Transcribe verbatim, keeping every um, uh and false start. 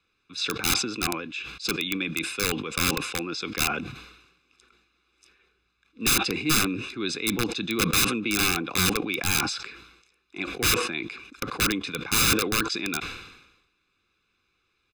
surpasses knowledge, so that you may be filled with all the fullness of God. Now to him who is able to do above and beyond all that we ask and or think, according to the power that works in us,